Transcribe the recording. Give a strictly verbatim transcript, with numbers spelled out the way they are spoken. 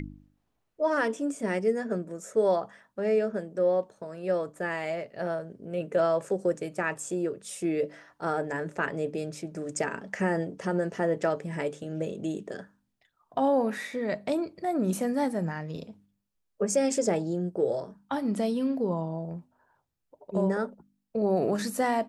哇，听起来真的很不错。我也有很多朋友在呃那个复活节假期有去呃南法那边去度假，看他们拍的照片还挺美丽的。哦，是，哎，那你现在在哪里？我现在是在英国，啊，你在英国哦。哦，你呢？我我是在